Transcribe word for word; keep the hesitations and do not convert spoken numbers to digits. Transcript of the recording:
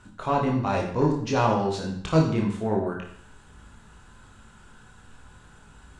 caught him by both jowls and tugged him forward.